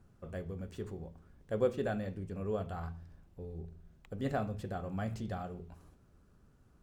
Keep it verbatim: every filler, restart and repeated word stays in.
တိုက်ပွဲမဖြစ်ဖို့ပေါ့တိုက်ပွဲဖြစ်တာနဲ့အတူကျွန်တော်တို့ကဒါဟိုအပြင်းထန်ဆုံးဖြစ်တာတော့မိုင်းထီတာတို့